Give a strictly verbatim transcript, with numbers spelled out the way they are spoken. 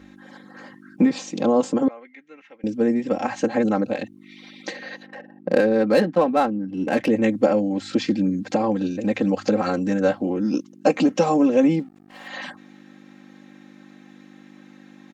نفسي أنا أصلًا باحب العربيات جدًا، فبالنسبة لي دي تبقى أحسن حاجة إن أنا أعملها يعني. آآ بعيدًا طبعًا بقى عن الأكل هناك بقى والسوشي ال بتاعهم اللي هناك المختلف عن عندنا ده، والأكل بتاعهم الغريب.